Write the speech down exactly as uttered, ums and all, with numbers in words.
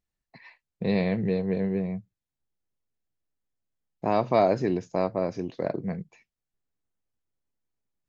Bien, bien, bien, bien. Estaba fácil, estaba fácil realmente.